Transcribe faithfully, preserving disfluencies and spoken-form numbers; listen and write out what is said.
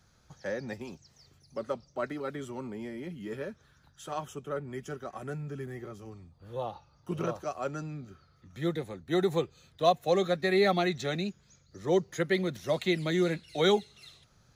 है नहीं, मतलब पार्टी वार्टी जोन नहीं है ये ये है साफ सुथरा नेचर का आनंद लेने का जोन। वाह, कुदरत का आनंद। Beautiful beautiful. तो आप फॉलो करते रहिए हमारी journey road tripping with Rocky and Mayur and OYO.